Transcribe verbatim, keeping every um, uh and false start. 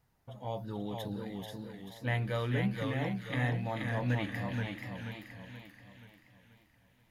of the waterways, Llangollen and Montgomery.